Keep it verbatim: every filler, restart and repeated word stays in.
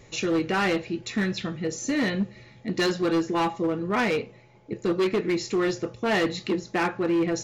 surely die if he turns from his sin and does what is lawful and right. If the wicked restores the pledge, gives back what he has